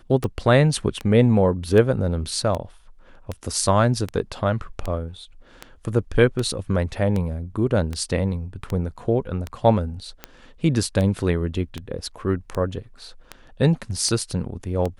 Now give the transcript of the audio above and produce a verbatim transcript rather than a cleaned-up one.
All the plans which men more observant than himself, of the signs of that time proposed, for the purpose of maintaining a good understanding between the court and the commons, he disdainfully rejected as crude projects, inconsistent with the old